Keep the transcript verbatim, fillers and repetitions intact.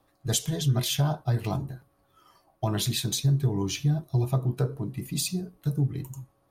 Després marxà a Irlanda, on es llicencià en teologia a la Facultat Pontifícia de Dublín.